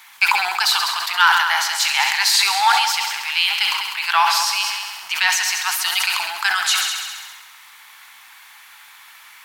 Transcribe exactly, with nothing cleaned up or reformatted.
E comunque sono continuate ad esserci le aggressioni, sempre violente, in gruppi grossi, diverse situazioni che comunque non ci